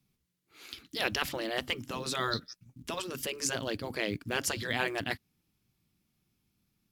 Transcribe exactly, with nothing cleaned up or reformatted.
Yeah, definitely, and I think those are those are the things that, like, okay, that's like you're adding that ex